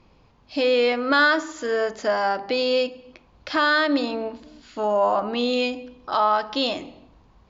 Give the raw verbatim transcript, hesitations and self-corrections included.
He must be coming for me again.